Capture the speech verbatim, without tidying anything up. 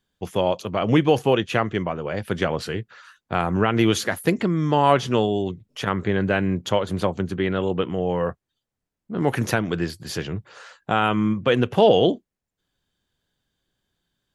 thought about, and we both voted champion, by the way, for Jealousy. Um, Randy was, I think, a marginal champion, and then talked himself into being a little bit more, more content with his decision. Um, but in the poll,